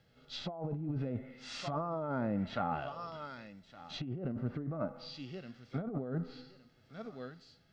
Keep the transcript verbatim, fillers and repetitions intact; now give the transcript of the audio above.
saw that he was a fine child. She hid him for three months. She hid him for three In other words, in other words,